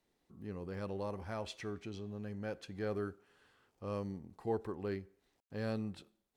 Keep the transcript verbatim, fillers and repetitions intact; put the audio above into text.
You know, they had a lot of house churches, and then they met together um, corporately. And